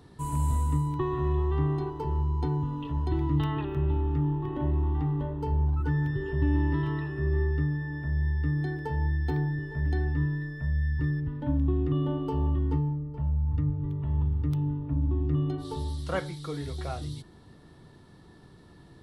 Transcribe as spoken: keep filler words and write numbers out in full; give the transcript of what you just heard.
Tre piccoli locali